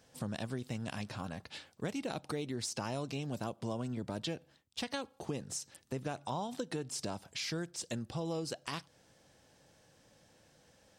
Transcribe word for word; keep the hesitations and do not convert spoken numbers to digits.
From everything iconic. Ready to upgrade your style game without blowing your budget? Check out Quince. They've got all the good stuff, shirts and polos, act.